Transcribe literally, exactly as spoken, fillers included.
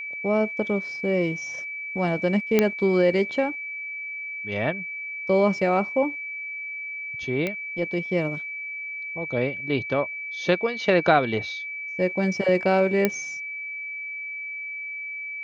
Cuatro, seis. Bueno, tenés que ir a tu derecha, Bien, todo hacia abajo sí, y a tu izquierda. ok, listo. Secuencia de cables. Secuencia de cables.